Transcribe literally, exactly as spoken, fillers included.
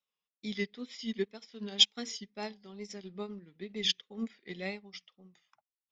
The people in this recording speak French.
Il est aussi le personnage principal dans les albums Le Bébé Schtroumpf et l'Aéroschtroumpf.